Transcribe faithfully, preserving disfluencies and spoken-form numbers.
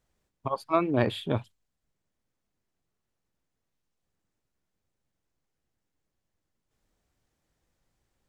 اصلا ماشي يلا.